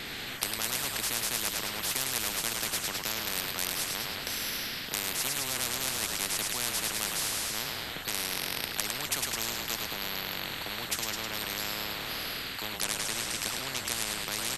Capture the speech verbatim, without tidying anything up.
el manejo que se hace, la promoción de la oferta exportable del país, ¿no? Eh, sin lugar a dudas de que se puede hacer más, ¿no? Eh, hay muchos productos con, con mucho valor agregado, con características únicas en el país